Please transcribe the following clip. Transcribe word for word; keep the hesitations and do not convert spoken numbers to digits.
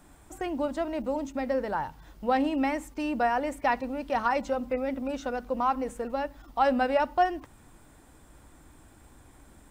सिंह गुर्जर ने bronze medal दिलाया। वहीं मेंस टी बयालीस कैटेगरी के हाई जंप इवेंट में शरद कुमार ने सिल्वर और मरियप्पन